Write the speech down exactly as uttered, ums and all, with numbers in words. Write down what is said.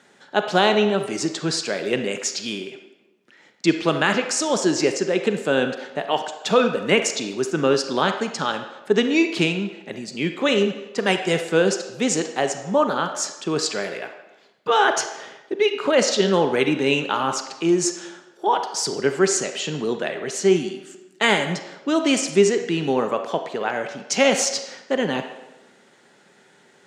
are planning a visit to Australia next year. Diplomatic sources yesterday confirmed that October next year was the most likely time for the new king and his new queen to make their first visit as monarchs to Australia. But the big question already being asked is, what sort of reception will they receive? And will this visit be more of a popularity test than an